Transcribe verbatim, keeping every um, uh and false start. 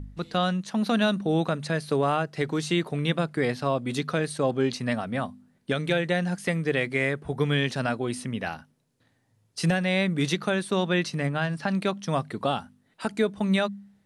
부턴 청소년 보호감찰소와 대구시 공립학교에서 뮤지컬 수업을 진행하며 연결된 학생들에게 복음을 전하고 있습니다. 지난해 뮤지컬 수업을 진행한 산격중학교가 학교 폭력,